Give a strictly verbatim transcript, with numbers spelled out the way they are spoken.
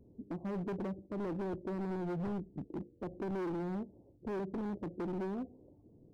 हर जो दरख्त पर लगे होते हैं, मैंने यही पत्ते ले लिए हैं, थोड़े से मैंने पत्ते लिए हैं